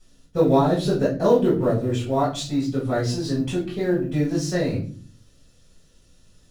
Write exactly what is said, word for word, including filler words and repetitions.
The wives of the elder brothers watched these devices and took care to do the same.